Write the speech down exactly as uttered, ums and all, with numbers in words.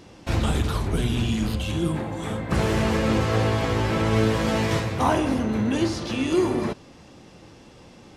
I craved you. I've missed you.